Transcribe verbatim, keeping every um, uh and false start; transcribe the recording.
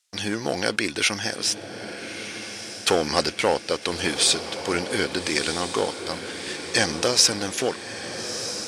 hur många bilder som helst. Tom hade pratat om huset på den öde delen av gatan ända sedan den folk